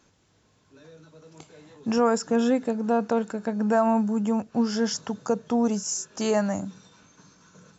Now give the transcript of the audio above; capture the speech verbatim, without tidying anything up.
джой скажи когда только когда мы будем уже штукатурить стены